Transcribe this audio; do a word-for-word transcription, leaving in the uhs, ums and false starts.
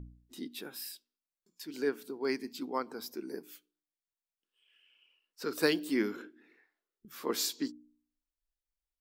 Teach us to live the way that you want us to live. So thank you for speaking.